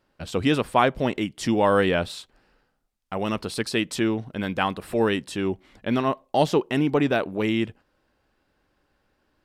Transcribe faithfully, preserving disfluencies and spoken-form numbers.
So he has a five point eight two R A S. I went up to six point eight two and then down to four point eight two. And then also anybody that weighed